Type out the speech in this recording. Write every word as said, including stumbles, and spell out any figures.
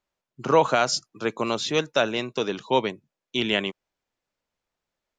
Rojas reconoció el talento del joven y le animó.